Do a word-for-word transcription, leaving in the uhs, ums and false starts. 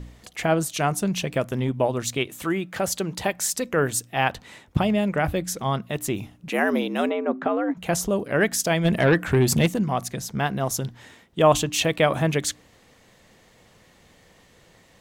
Travis Johnson, check out the new Baldur's Gate three custom text stickers at Pieman Graphics on Etsy. Jeremy, No Name No Color, Keslo, Eric Steinman, Eric Cruz, Nathan Motzkus, Matt Nelson. Y'all should check out Hendrix